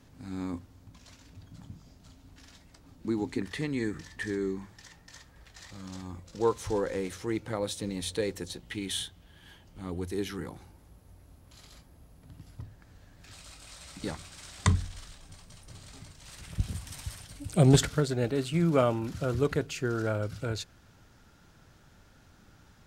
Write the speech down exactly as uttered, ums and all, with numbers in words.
Uh, we will continue to uh, work for a free Palestinian state that's at peace uh, with Israel. Yeah. Uh, Mister President, as you um, uh, look at your uh, uh,